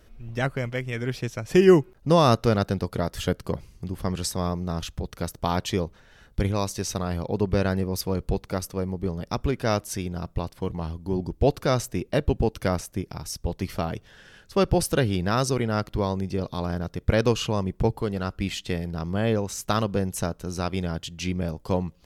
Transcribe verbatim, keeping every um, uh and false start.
Ďakujem pekne, držte sa. See you! No a to je na tentokrát všetko. Dúfam, že sa vám náš podcast páčil. Prihláste sa na jeho odoberanie vo svojej podcastovej mobilnej aplikácii na platformách Google Podcasty, Apple Podcasty a Spotify. Svoje postrehy, názory na aktuálny diel, ale aj na tie predošlé mi pokojne napíšte na mail stanobencat zavináč gmail bodka com.